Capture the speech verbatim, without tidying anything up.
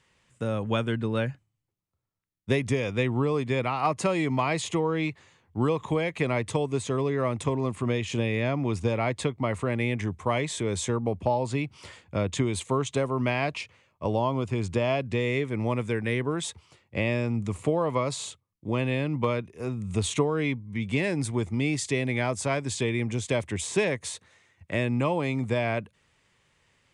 the weather delay? They did. They really did. I'll tell you my story real quick, and I told this earlier on Total Information A M, was that I took my friend Andrew Price, who has cerebral palsy, uh, to his first ever match, along with his dad, Dave, and one of their neighbors. And the four of us went in, but uh, the story begins with me standing outside the stadium just after six and knowing that